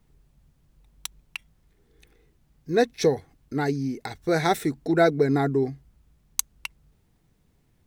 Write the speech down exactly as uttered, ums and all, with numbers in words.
Ne tsɔ nàyi aƒe hafi kuɖagbe naɖo.